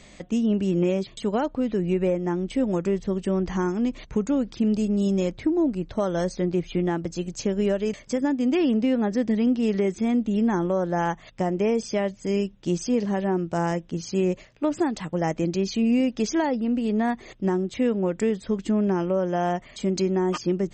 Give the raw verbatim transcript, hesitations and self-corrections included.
디인비네 슈가 고도 유배 낭충 어를 속종탕 부주 김디니네 투몽기 토라 선딥슈나버지 체거리 제산딘데 인도용 아주 드링기 레젠디나로라 간데 샤지 기실 하람바 기시 로산 차고라 덴지슈 기실라 인비나 낭충 어를 속종나로라 춘디나 신부